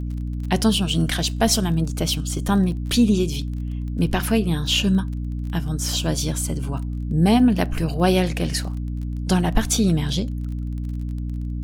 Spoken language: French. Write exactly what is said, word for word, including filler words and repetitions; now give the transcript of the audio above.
Attention, je ne crache pas sur la méditation, c'est un de mes piliers de vie. Mais parfois, il y a un chemin avant de choisir cette voie, même la plus royale qu'elle soit. Dans la partie immergée,